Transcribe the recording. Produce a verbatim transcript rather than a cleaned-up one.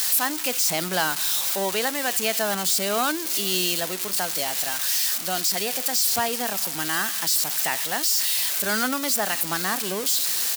fan què et sembla? O ve la meva tieta de no sé on i la vull portar al teatre. Doncs seria aquest espai de recomanar espectacles, però no només de recomanar-los,